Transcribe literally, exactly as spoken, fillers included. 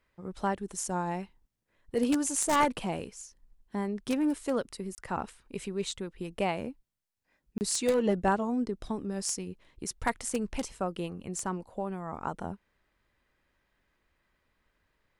replied with a sigh, that he was a sad case, and giving a fillip to his cuff, if he wished to appear gay, Monsieur le Baron de Pontmercy is practising pettifogging in some corner or other.